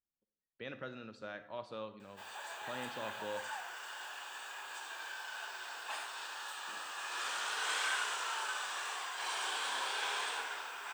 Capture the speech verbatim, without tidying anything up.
being the president of S A C, also, you know, playing softball.